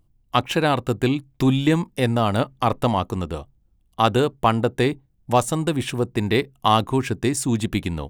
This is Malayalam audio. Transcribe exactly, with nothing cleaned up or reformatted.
അക്ഷരാർത്ഥത്തിൽ തുല്യം എന്നാണ് അർത്ഥമാക്കുന്നത്, അത് പണ്ടത്തെ വസന്തവിഷുവത്തിന്റെ ആഘോഷത്തെ സൂചിപ്പിക്കുന്നു.